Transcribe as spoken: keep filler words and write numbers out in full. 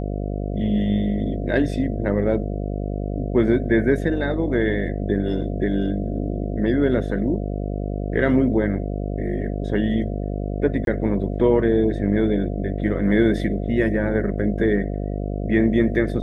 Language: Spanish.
Y ahí sí, la verdad, pues de- desde ese lado de, del, del medio de la salud era muy bueno. Eh, pues ahí platicar con los doctores, en medio del, del quiro- en medio de cirugía, ya de repente bien, bien tensos